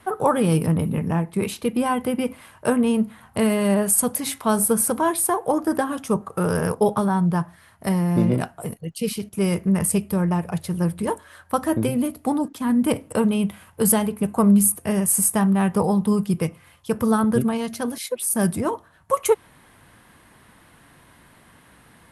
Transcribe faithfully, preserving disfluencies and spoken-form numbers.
oraya yönelirler diyor. İşte bir yerde bir örneğin e, satış fazlası varsa orada daha çok e, o alanda Hı hı. e, çeşitli sektörler açılır diyor. Hı Fakat hı. devlet bunu kendi örneğin özellikle komünist e, sistemlerde olduğu gibi Hı. yapılandırmaya çalışırsa diyor bu